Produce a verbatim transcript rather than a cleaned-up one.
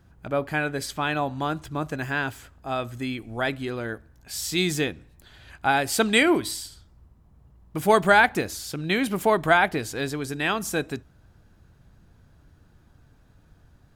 about kind of this final month, month and a half of the regular season. Uh, some news before practice. Some news before practice as it was announced that the